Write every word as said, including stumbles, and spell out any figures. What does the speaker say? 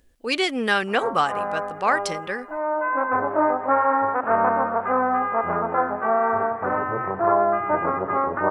We didn't know nobody but the bartender.